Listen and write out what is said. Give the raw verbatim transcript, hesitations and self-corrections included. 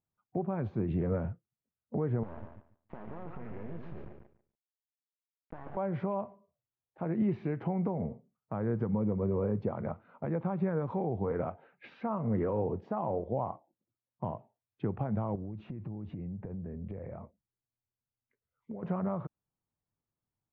不判死刑啊？为什么？法官很仁慈，法官说他是一时冲动啊，就怎么怎么怎么讲的，而且他现在后悔了，尚有造化啊，就判他无期徒刑等等这样。我常常很